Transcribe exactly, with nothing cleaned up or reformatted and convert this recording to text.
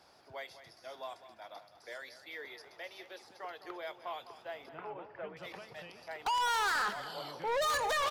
situation is no laughing matter. Very serious. Many of us are trying to do our part to stay indoors, so we need to maintain. Ah! What the